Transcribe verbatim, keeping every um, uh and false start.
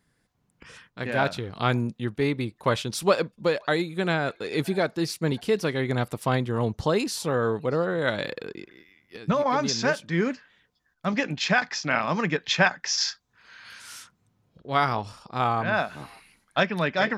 I yeah. got you on your baby questions. What, but are you gonna, if you got this many kids, like, are you gonna have to find your own place or whatever? No, I'm set, dude. I'm getting checks now. I'm gonna get checks. Wow. Um, yeah. I can like I can